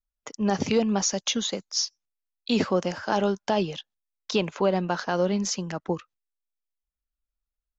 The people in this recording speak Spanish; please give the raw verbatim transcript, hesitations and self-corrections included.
nació en Massachusetts, hijo de Harold Thayer, quien fuera embajador en Singapur.